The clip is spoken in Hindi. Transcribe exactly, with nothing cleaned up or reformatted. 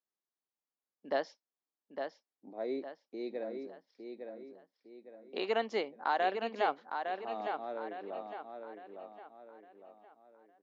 दस दस भाई दस एक रन एक रन एक रन एक रन से आरआर के खिलाफ आरआर के खिलाफ आरआर के खिलाफ